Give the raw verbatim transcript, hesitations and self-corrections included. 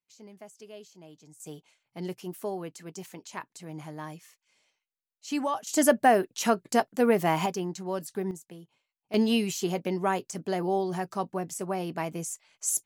an investigation agency and looking forward to a different chapter in her life. She watched as a boat chugged up the river heading towards Grimsby, and knew she had been right to blow all her cobwebs away by this